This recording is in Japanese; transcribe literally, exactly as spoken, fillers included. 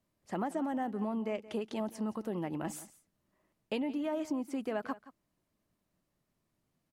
さまざまな部門で経験を積むことになります。エヌディーアイエス については